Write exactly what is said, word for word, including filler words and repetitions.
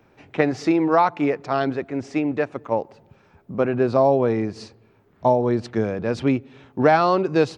can seem rocky at times, it can seem difficult, but it is always, always good. As we round this